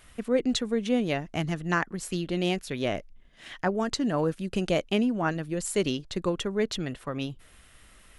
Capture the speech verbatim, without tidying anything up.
I've written to Virginia and have not received an answer yet. I want to know if you can get anyone of your city to go to Richmond for me.